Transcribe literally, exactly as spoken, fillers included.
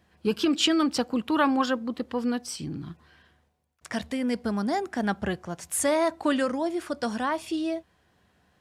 Яким чином ця культура може бути повноцінна? Картини Пимоненка, наприклад, це кольорові фотографії